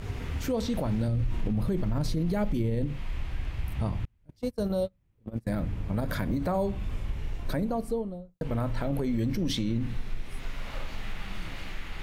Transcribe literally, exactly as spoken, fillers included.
输油吸管呢，我们会把它先压扁，好，接着呢，我们怎样把它砍一刀，砍一刀之后呢，再把它弹回圆柱形。